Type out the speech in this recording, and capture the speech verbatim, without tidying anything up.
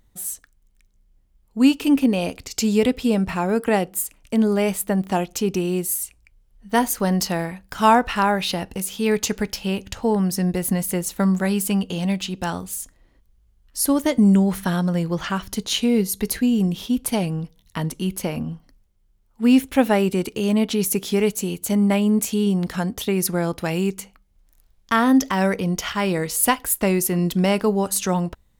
We can connect to European power grids in less than thirty days. This winter, Car Powership is here to protect homes and businesses from rising energy bills, so that no family will have to choose between heating and eating. We've provided energy security to nineteen countries worldwide, and our entire six thousand megawatt strong